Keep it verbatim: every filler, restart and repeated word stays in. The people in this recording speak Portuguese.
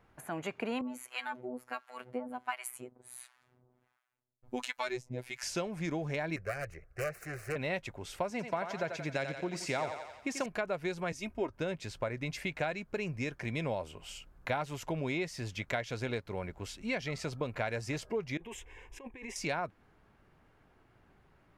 ação de crimes e na busca por desaparecidos. O que parecia ficção virou realidade. Testes genéticos fazem parte da atividade policial e são cada vez mais importantes para identificar e prender criminosos. Casos como esses de caixas eletrônicos e agências bancárias explodidos são periciados